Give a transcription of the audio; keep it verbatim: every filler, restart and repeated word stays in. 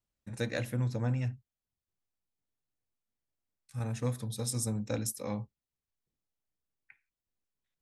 إنتاج ألفين وتمانية. أنا شفت مسلسل ذا مينتالست، أه.